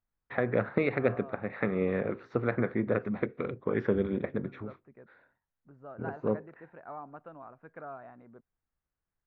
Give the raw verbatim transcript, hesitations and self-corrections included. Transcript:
حاجة أي حاجة هتبقى اه يعني في الصيف اللي احنا فيه ده هتبقى كويسة غير اللي احنا بنشوفه. بالظبط كده. بالظبط، لا الحاجات دي بالظبط. بتفرق قوي عامه، وعلى فكره يعني